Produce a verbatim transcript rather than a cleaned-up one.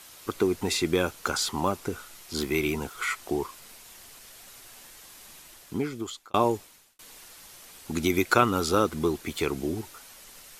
на себя косматых звериных шкур. Между скал, где века назад был Петербург,